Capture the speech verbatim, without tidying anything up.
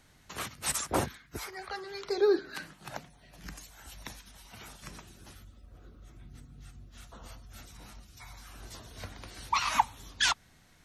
背中に見てる。